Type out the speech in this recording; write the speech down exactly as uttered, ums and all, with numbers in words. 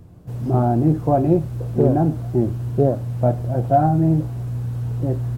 มานี่ข้อนี้คือนั้นสิปัจจามิ